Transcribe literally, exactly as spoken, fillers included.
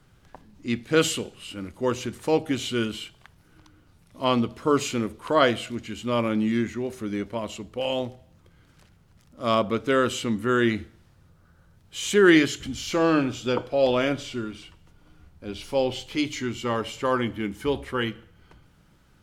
epistles. And of course it focuses on the person of Christ, which is not unusual for the Apostle Paul. Uh, but there are some very serious concerns that Paul answers as false teachers are starting to infiltrate